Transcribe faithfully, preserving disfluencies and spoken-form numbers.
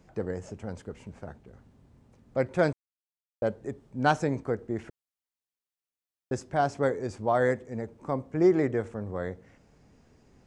activates the transcription factor. But it turns out that it, nothing could be. This pathway is wired in a completely different way.